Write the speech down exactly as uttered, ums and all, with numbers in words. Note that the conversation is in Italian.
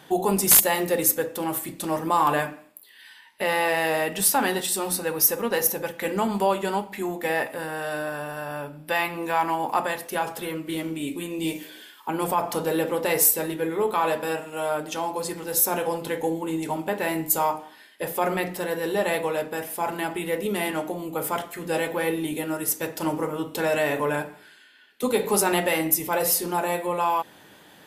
consistente rispetto a un affitto normale. E giustamente ci sono state queste proteste perché non vogliono più che eh, vengano aperti altri Airbnb, quindi hanno fatto delle proteste a livello locale per, eh, diciamo così, protestare contro i comuni di competenza e far mettere delle regole per farne aprire di meno, comunque far chiudere quelli che non rispettano proprio tutte le regole. Tu che cosa ne pensi? Faresti una regola